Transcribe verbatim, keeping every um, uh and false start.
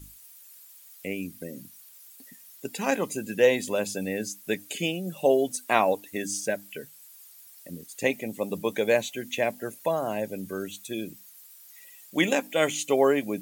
Amen. The title to today's lesson is The King Holds Out His Scepter, and it's taken from the book of Esther, chapter five and verse two. We left our story with